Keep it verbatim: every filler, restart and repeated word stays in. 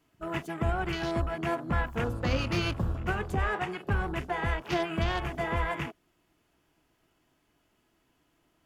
It's a rodeo, but not my first baby. Road time and you pull me back.